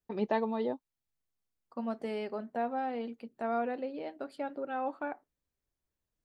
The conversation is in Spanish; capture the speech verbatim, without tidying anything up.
A mitad como yo. Como te contaba, el que estaba ahora leyendo, hojeando una hoja,